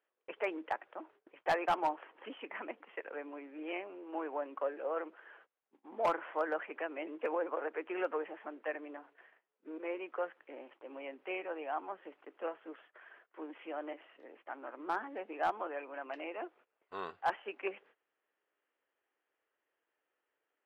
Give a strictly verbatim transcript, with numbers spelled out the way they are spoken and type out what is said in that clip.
está intacto, está, digamos, físicamente se lo ve muy bien, muy buen color, morfológicamente, vuelvo a repetirlo porque esos son términos médicos, este, muy entero, digamos, este, todas sus funciones están normales, digamos, de alguna manera, mm. así que